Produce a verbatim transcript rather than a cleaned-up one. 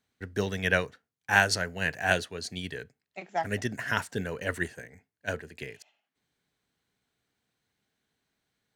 building it out as I went, as was needed. And I Exactly. didn't have to know everything out of the gate.